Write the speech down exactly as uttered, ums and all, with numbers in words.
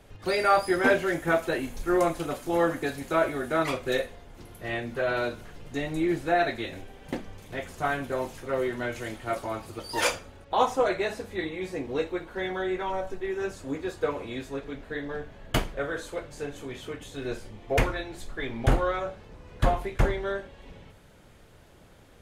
Clean off your measuring cup that you threw onto the floor because you thought you were done with it, and uh, then use that again. Next time, don't throw your measuring cup onto the floor. Also, I guess if you're using liquid creamer, you don't have to do this. We just don't use liquid creamer. Ever since we switched to this Borden's Cremora coffee creamer,